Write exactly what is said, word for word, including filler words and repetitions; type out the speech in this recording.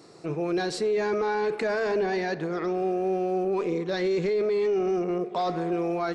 نسي ما كان يدعو إليه من قبل